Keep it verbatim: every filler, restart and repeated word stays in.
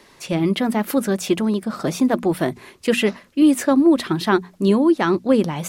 钱正在负责其中一个核心的部分，就是预测牧场上牛羊未来